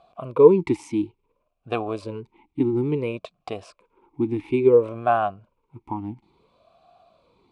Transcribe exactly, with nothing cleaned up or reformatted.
On going to see, there was an illuminated disc with the figure of a man upon it.